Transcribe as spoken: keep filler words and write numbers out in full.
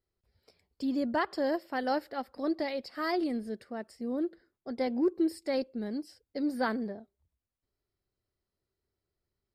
Die Debatte verläuft aufgrund der Italien-Situation und der guten Statements im Sande.